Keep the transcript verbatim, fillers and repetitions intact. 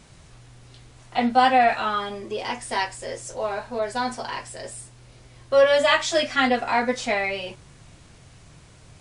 and butter on the x-axis or horizontal axis. But it was actually kind of arbitrary.